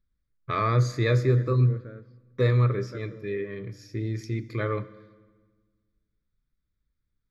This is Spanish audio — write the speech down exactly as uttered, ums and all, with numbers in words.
Ah, sí, ha sido todo esas un cosas tema que pasan. reciente. Sí, sí, claro.